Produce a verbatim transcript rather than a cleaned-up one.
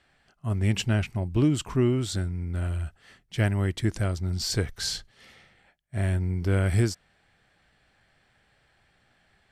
on the International Blues Cruise in uh, January two thousand six. And uh, his